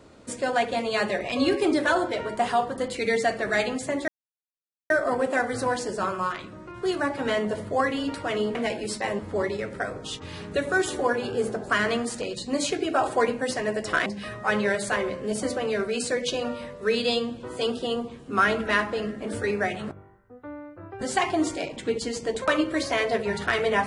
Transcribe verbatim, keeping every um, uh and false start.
skill like any other, and you can develop it with the help of the tutors at the Writing Center or with our resources online. We recommend the forty twenty that you spend forty approach. The first forty is the planning stage, and this should be about forty percent of the time on your assignment. And this is when you're researching, reading, thinking, mind mapping, and free writing. The second stage, which is the twenty percent of your time and effort